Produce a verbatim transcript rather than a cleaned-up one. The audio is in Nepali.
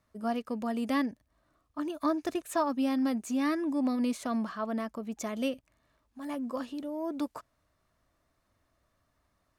गरेको बलिदान अनि अन्तरिक्ष अभियानमा ज्यान गुमाउने सम्भावनाको विचारले मलाई गहिरो दुःख